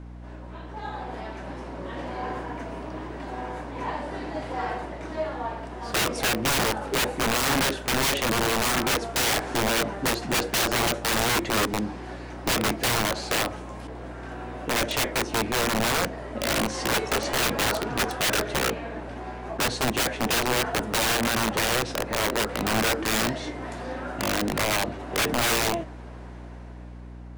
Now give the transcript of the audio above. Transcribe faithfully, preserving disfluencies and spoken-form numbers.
So, so again, if, if your mom gets permission and your mom gets back, you know, this, this does up on YouTube and maybe tell us. So I'm going to check with you here in a minute and see if this head gets better too. This injection does work with viral meningitis. I've had it work a number of times, and uh, it may